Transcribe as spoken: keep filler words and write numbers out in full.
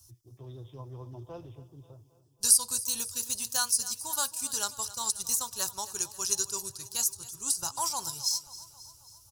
Autorisation environnementale, des choses comme ça. De son côté, le préfet du Tarn se dit convaincu de l'importance du désenclavement que le projet d'autoroute Castres-Toulouse va engendrer.